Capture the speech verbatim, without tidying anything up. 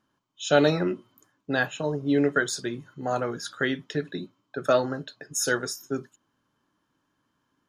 Shawinigan National University motto is Creativity, Development and Service to the Community.